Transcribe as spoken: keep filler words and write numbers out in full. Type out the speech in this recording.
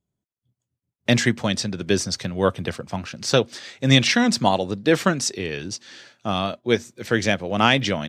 entry points into the business can work in different functions. So in the insurance model, the difference is uh, with, for example, when I joined,